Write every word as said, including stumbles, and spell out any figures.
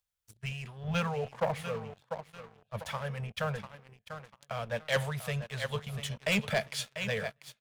the literal crossroads of time and eternity, uh, that everything is looking to apex there.